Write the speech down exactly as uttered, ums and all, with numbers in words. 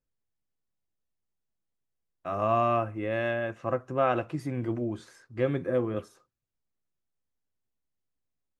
اه يا اتفرجت بقى على كيسنج بوس، جامد قوي يا اسطى.